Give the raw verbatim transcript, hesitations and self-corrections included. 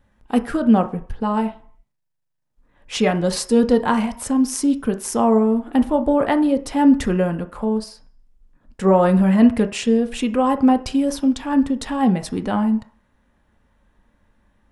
I could not reply. She understood that I had some secret sorrow and forbore any attempt to learn the cause. Drawing her handkerchief, she dried my tears from time to time as we dined.